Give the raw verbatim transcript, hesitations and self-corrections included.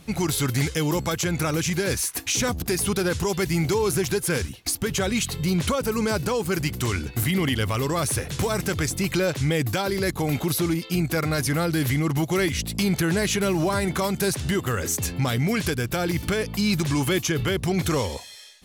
Concursuri din Europa Centrală și de Est. șapte sute de probe din douăzeci de țări. Specialiști din toată lumea dau verdictul. Vinurile valoroase poartă pe sticlă medaliile concursului internațional de vinuri București, International Wine Contest Bucharest. Mai multe detalii pe i w c b punct r o.